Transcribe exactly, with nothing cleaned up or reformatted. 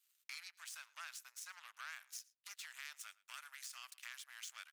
eighty percent less than similar brands. Get your hands on buttery soft cashmere sweater